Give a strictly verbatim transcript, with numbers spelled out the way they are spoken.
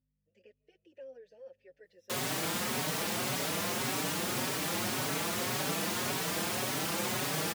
to get fifty dollars off your purchase of...